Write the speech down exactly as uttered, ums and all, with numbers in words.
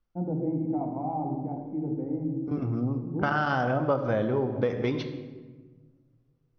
Anda bem de cavalo, que atira bem. Uhum. Viu? Caramba, velho. Bem, bem